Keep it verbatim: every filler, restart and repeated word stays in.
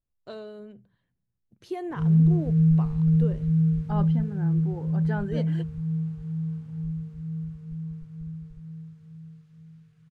嗯、偏南部吧，对哦，偏南部哦，这样子。对，